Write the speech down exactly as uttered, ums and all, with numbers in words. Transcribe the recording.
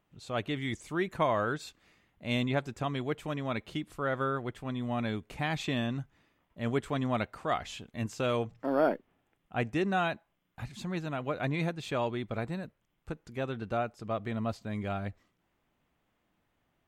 So I give you three cars, and you have to tell me which one you want to keep forever, which one you want to cash in, and which one you want to crush. And so all right. I did not, for some reason, I, I knew you had the Shelby, but I didn't put together the dots about being a Mustang guy.